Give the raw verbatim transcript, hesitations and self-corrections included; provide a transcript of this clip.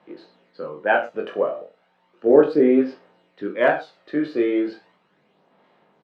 So that's the twelve. Four C's, two F's, two C's,